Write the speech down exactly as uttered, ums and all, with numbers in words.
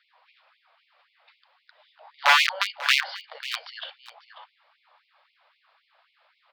Волны уносит ветер.